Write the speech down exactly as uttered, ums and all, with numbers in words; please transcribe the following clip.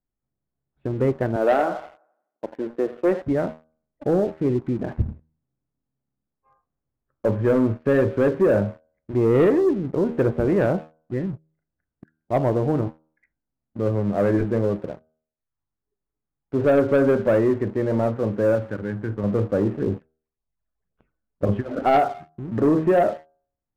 Opción B, Canadá. Opción C, Suecia. O Filipinas. Opción C, Suecia. Bien. Uy, te lo sabías. Bien. Vamos, dos uno. dos uno. A ver, yo tengo otra. ¿Tú sabes cuál es el país que tiene más fronteras terrestres con otros países? Opción A, Rusia.